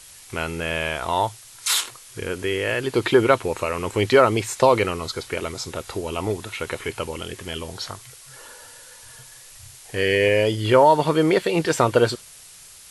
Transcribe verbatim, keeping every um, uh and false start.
Men eh, ja, det, det är lite att klura på för dem. De får inte göra misstagen om de ska spela med sånt här tålamod och försöka flytta bollen lite mer långsamt. Eh, ja, vad har vi mer för intressanta resultat?